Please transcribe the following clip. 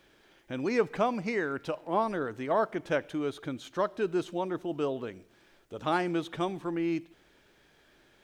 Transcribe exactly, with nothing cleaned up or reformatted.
And we have come here to honor the architect who has constructed this wonderful building. The time has come for me